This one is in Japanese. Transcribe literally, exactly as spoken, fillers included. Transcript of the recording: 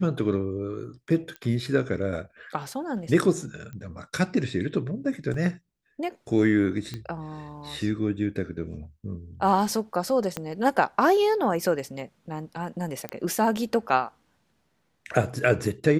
今のところペット禁止だから、あ、そうなんです猫す、ね。まあ、飼ってる人いると思うんだけどね。ね、こういうしあー集合住宅でも。うん。あー、そっか、そうですね。なんか、ああいうのはいそうですね。なん、あ、なんでしたっけ、うさぎとか。あ、ぜあ、絶対い